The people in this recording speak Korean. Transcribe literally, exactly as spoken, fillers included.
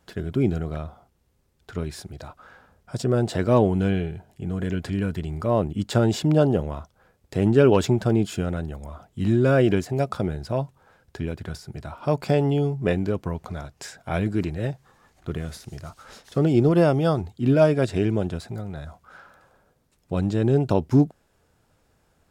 트랙에도 이 노래가 들어있습니다. 하지만 제가 오늘 이 노래를 들려드린 건 이천십 년 영화, 덴젤 워싱턴이 주연한 영화 일라이를 생각하면서 들려드렸습니다. How can you mend a broken heart? 알 그린의 노래였습니다. 저는 이 노래하면 일라이가 제일 먼저 생각나요. 원제는 더 북